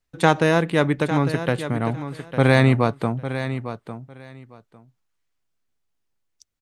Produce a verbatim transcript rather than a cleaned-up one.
चाहता है यार कि अभी तक मैं उनसे टच में रहूं, पर रह नहीं पाता हूँ।